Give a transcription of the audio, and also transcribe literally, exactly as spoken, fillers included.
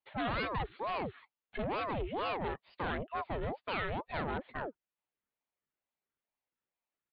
Yes, to really hear that story, isn't it very powerful?